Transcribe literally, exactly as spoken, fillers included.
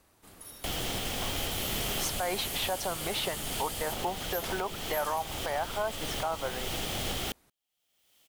Space Shuttle Mission und der fünfte Flug der Raumfähre Discovery.